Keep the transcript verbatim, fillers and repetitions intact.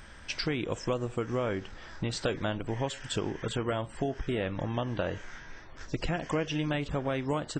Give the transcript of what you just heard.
Street off Rutherford Road near Stoke Mandeville Hospital at around four p m on Monday. The cat gradually made her way right to